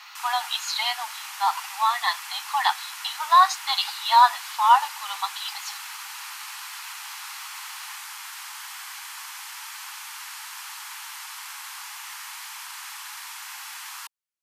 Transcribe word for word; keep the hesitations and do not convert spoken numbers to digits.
ފުޅަށް އިސްރޭލުން ހިންގާ އުދުވާނަށް ދެކޮޅަށް އިޚުލާޞްތެރި ޚިޔާލެ ފާޅު ކުރުމަކީވެސް